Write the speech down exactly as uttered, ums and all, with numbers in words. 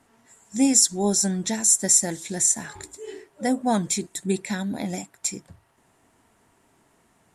This wasn't just a selfless act; they wanted to become elected.